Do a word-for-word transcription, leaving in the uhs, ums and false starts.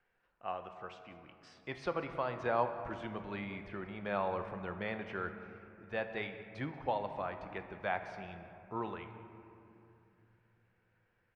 uh, the first few weeks. If somebody finds out, presumably through an email or from their manager, that they do qualify to get the vaccine early,